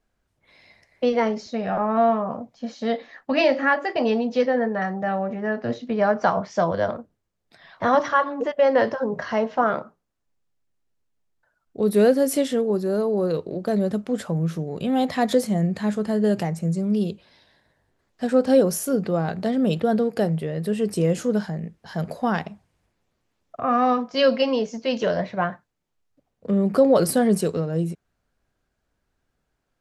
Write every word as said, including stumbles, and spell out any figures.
背大一岁哦。其实我跟你他这个年龄阶段的男的，我觉得都是比较早熟的，然后他们这边的都很开放。我觉得他其实，我觉得我我感觉他不成熟，因为他之前他说他的感情经历，他说他有四段，但是每段都感觉就是结束的很很快。哦，只有跟你是最久的是吧？嗯，跟我的算是久的了已经。